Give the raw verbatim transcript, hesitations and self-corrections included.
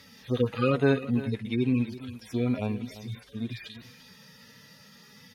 für gerade in der gegebenen Situation ein wichtiges politisches